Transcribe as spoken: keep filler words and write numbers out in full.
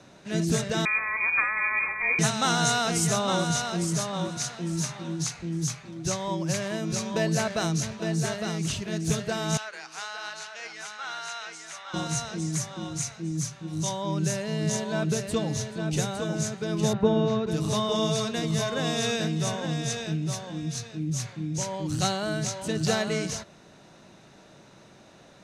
تو دائم به لبم ذکر تو در خال لب تو کعبه و بود خانه رندان با خط جلی